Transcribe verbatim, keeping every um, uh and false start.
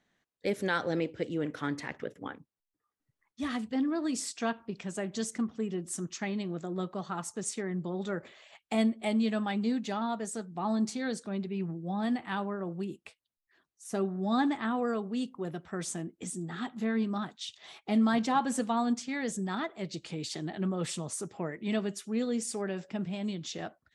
If not, let me put you in contact with one. Yeah, I've been really struck because I've just completed some training with a local hospice here in Boulder. And, and, you know, my new job as a volunteer is going to be one hour a week. So one hour a week with a person is not very much. And my job as a volunteer is not education and emotional support. You know, it's really sort of companionship.